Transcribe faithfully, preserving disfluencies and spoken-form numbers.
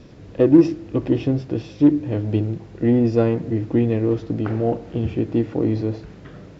At these locations the strip have been redesigned with green arrows to be more intuitive for users